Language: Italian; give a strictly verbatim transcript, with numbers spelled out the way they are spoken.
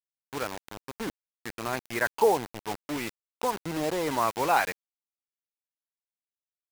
non più, ci sono anche i racconti con cui continueremo a volare.